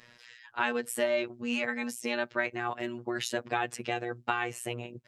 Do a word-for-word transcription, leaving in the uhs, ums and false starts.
I would say we are going to stand up right now and worship God together by singing.